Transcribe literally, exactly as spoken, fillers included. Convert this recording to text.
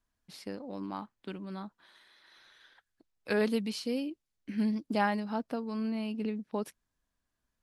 karşı olma durumuna. Öyle bir şey. Yani hatta bununla ilgili bir podcast